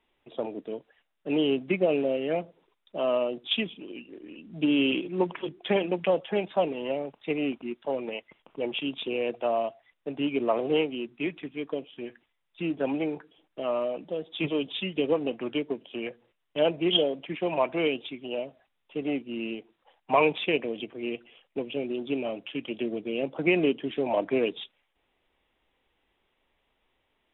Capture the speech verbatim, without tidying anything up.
samgudo ani digala ya chief di look to turn look to turn sane ya chiri gi thone yamshi che da di gi langle gi di tu ju ko se ji zamling da chi so chi de gam do de ko che ya di le tu sho ma de chi gi ya chiri gi mang che do ji phe lo jong lin jin na tu de de ko de ya phe ne tu sho ma de